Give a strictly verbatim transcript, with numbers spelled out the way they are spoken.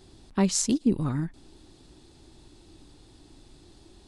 I see you are.